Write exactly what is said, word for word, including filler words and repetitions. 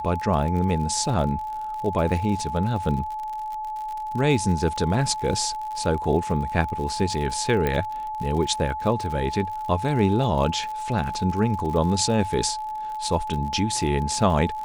by drying them in the sun or by the heat of an oven. Raisins of Damascus, so called from the capital city of Syria, near which they are cultivated, are very large, flat and wrinkled on the surface, soft and juicy inside,